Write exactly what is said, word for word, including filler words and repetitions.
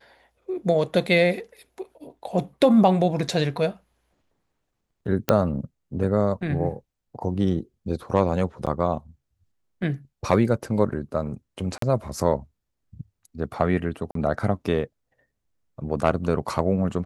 뭐 어떻게 어떤 방법으로 찾을 거야? 일단 내가 응, 뭐 거기 이제 돌아다녀 보다가 응, 바위 같은 거를 일단 좀 찾아봐서 이제 바위를 조금 날카롭게 뭐 나름대로 가공을 좀